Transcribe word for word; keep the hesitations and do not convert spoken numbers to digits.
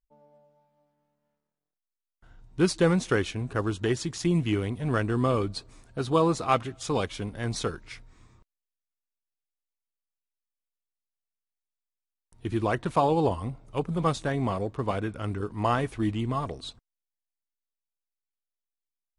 This demonstration covers basic scene viewing and render modes, as well as object selection and search. If you'd like to follow along, open the Mustang model provided under My three D Models.